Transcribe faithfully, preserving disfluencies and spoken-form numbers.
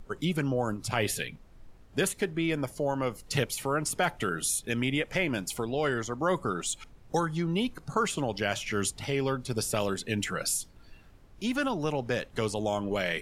or even more enticing. This could be in the form of tips for inspectors, immediate payments for lawyers or brokers, or unique personal gestures tailored to the seller's interests. Even a little bit goes a long way,